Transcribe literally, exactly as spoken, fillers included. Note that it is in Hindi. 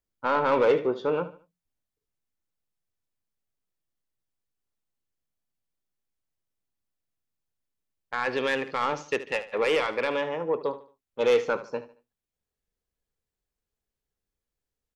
हाँ हाँ भाई, पूछो ना। ताजमहल कहाँ स्थित है भाई? आगरा में है वो तो, मेरे हिसाब से।